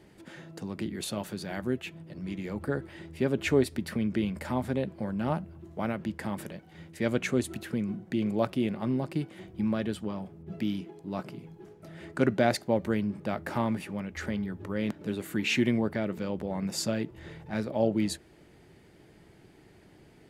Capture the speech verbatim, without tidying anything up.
to look at yourself as average and mediocre. If you have a choice between being confident or not, why not be confident? If you have a choice between being lucky and unlucky, you might as well be lucky. Go to basketball brain dot com if you want to train your brain. There's a free shooting workout available on the site. As always,